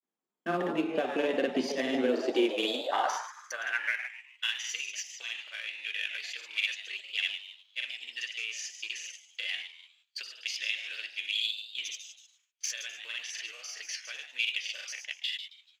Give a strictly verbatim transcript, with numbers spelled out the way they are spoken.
Now we calculate the piston velocity V as seven hundred six point five into ten raised to minus three m. M in this case is ten. So the piston velocity V is seven point zero six five meters per second.